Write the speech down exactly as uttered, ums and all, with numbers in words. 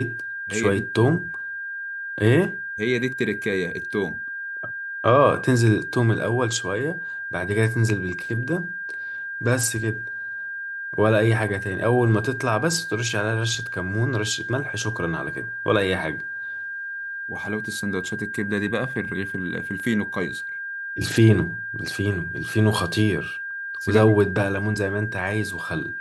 هي دي شوية التوم. توم. ايه. هي دي التركاية، التوم. اه، تنزل التوم الاول شوية، بعد كده تنزل بالكبدة. بس كده. ولا اي حاجة تاني، اول ما تطلع بس ترش عليها رشة كمون، رشة ملح، شكرا على كده، ولا اي حاجة. وحلاوة السندوتشات الكبدة دي بقى في الرغيف ال- في الفينو القيصر. الفينو الفينو الفينو خطير. سيبك. وزود بقى ليمون زي ما انت عايز، وخل.